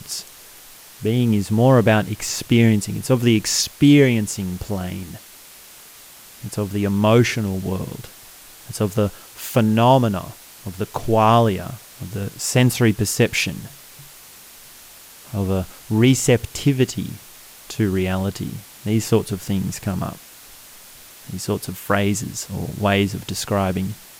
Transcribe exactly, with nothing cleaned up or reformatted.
Being is more about experiencing. It's of the experiencing plane. It's of the emotional world. It's of the phenomena, of the qualia, of the sensory perception, of a receptivity to reality. These sorts of things come up. These sorts of phrases or ways of describing